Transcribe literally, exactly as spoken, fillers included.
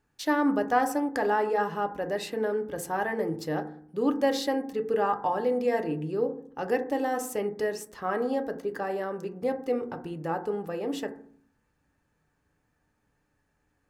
शां बतासं कलायाः प्रदर्शनं प्रसारणं च Doordarshan Tripura all India radio Agartala centre स्थानीय पत्रिकायां विज्ञप्तिम् अपि दातुं वयं शक्नुमः।